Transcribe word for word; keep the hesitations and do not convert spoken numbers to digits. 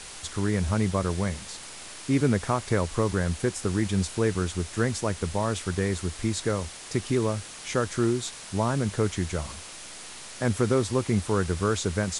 Korean honey butter wings. Even the cocktail program fits the region's flavors with drinks like the bars for days with pisco, tequila, chartreuse, lime and gochujang. And for those looking for a diverse event